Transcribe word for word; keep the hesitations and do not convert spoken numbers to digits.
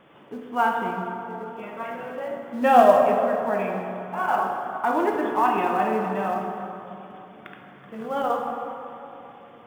It's flashing. Is the camera moving? No, it's recording. Oh. I wonder if there's audio. I don't even know. Say hello.